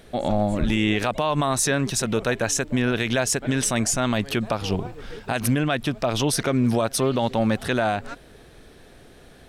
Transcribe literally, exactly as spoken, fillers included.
On, les rapports mentionnent que ça doit être à sept mille, réglé à sept mille cinq cents mètres cubes par jour. À dix mille mètres cubes par jour, c'est comme une voiture dont on mettrait la...